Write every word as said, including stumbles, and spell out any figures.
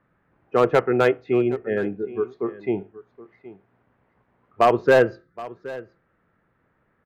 John chapter nineteen and verse thirteen. The Bible says, Bible says,